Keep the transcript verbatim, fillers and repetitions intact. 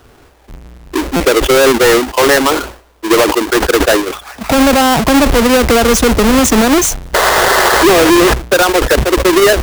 se resuelve un problema y lleva a cumplir tres años. ¿Cuándo, va, ¿Cuándo podría quedar resuelto? ¿En unas semanas? No, esperamos catorce días